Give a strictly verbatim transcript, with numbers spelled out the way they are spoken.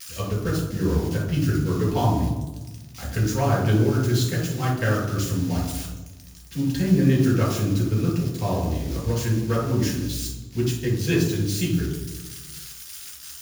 of the Press Bureau at Petersburg upon me. I contrived, in order to sketch my characters from life, to obtain an introduction to the little colony of Russian revolutionists which exist in secret